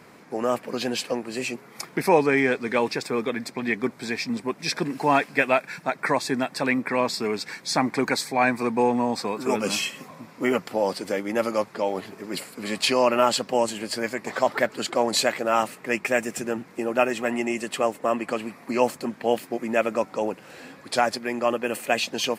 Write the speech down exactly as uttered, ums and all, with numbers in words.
Won't half put us in a strong position. Before the uh, the goal, Chesterfield got into plenty of good positions, but just couldn't quite get that, that cross in, that telling cross. There was Sam Klukas flying for the ball and all sorts. Rubbish. We were poor today. We never got going. It was it was a chore, and our supporters were terrific. The Kop kept us going second half. Great credit to them. You know, that is when you need a twelfth man, because we, we huffed and puffed, but we never got going. We tried to bring on a bit of freshness up